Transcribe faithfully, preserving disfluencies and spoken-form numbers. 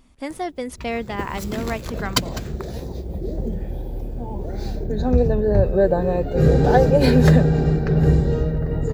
Since I've been spared that, I've no right to grumble. 어, 우리 참기 냄새 왜 나냐 했더니 딸기 냄새.